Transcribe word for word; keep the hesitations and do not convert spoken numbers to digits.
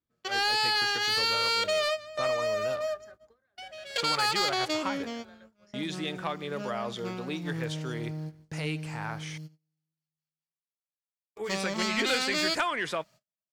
I, I take prescription pills I don't really need. So I don't want anyone to know. So when I do it, I have to hide it. Use the incognito browser, delete your history, pay cash. It's like when you do those things, you're telling yourself,